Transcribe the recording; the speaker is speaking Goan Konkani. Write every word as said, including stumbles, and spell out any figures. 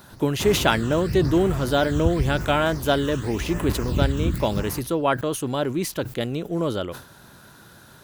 एकुणशे श्याण्णव ते दोन हजार णव ह्या काळांत जाल्ले भौशीक वेंचणुकांनी काँग्रेसीचो वांटो सुमार वीस टक्क्यांनी उणो जालो.